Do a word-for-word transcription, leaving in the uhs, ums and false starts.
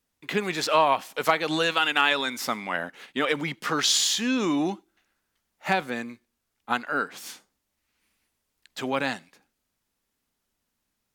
Couldn't we just, oh, if I could live on an island somewhere, you know, and we pursue heaven on earth. To what end?